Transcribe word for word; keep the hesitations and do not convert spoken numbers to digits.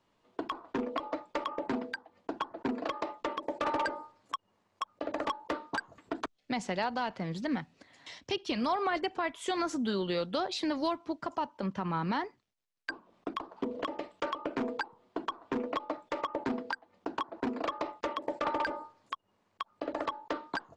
Mesela daha temiz değil mi? Peki normalde partisyon nasıl duyuluyordu? Şimdi Workbook'u kapattım tamamen.